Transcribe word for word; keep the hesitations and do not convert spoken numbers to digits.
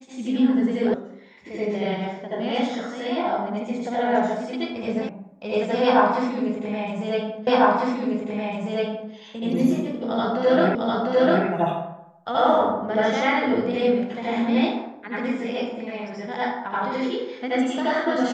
تحسي بيهم ازاي في التنمية الشخصية أو إن أنتِ تشتغلي على شخصيتِك إذا إذا هي العاطفي والاجتماعي إزاي؟ هي العاطفي والاجتماعي إزاي؟ إن أنتِ تبقي مقدّرة مقدّرة آه مشاعر اللي قدامِك، فاهماه، عندِك ذكاء اجتماعي وذكاء عاطفي، فأنتِ فاهمة